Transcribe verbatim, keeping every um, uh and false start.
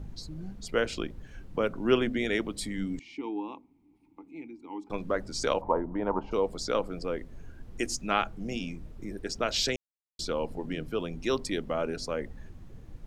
especially, but really being able to show up, again, it always comes back to self, like being able to show up for self, and it's like, it's not me, it's not shaming yourself or being feeling guilty about it. It's like,